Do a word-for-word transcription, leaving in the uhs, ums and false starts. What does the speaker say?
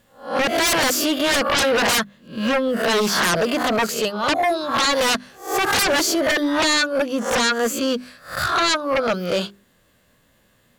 Hotel ꯑꯁꯤꯒꯤ ꯑꯀꯣꯏꯕꯗ ꯌꯨꯝ ꯀꯩ ꯁꯥꯕꯒꯤ ꯊꯕꯛꯁꯤꯡ ꯃꯄꯨꯡ ꯐꯥꯅ ꯆꯠꯊꯕꯁꯤꯗ ꯂꯥꯡꯕꯒꯤ ꯆꯥꯡ ꯑꯁꯤ ꯈꯥꯡꯕ ꯉꯝꯗꯦ꯫